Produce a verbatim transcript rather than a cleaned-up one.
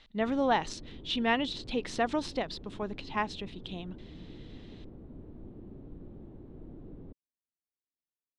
Nevertheless, she managed to take several steps before the catastrophe came.